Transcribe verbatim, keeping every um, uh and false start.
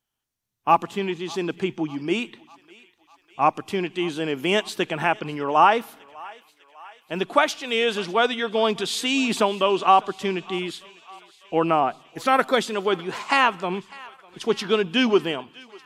Opportunities in the people you meet. Opportunities and events that can happen in your life. And the question is, is whether you're going to seize on those opportunities or not. It's not a question of whether you have them, it's what you're going to do with them.